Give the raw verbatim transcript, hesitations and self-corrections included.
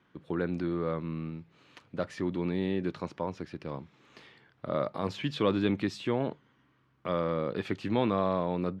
de problèmes de, euh, d'accès aux données, de transparence, et cetera. Euh, ensuite, sur la deuxième question, euh, effectivement, on a, on a